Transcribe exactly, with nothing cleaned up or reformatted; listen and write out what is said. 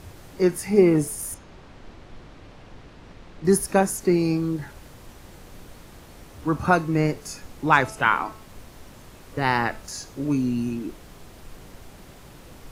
It's his disgusting, repugnant lifestyle that we